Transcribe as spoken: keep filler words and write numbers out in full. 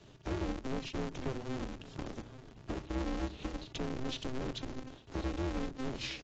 and I wish you to get on with it, Father. I pray all things to Mister Milton, and I wish